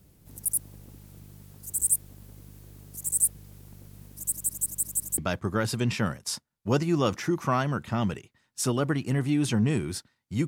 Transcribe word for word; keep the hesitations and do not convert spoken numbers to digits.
By Progressive Insurance. Whether you love true crime or comedy, celebrity interviews or news, you